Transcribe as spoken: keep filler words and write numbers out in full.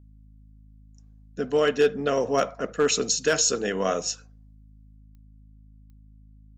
The boy didn't know what a person's destiny was.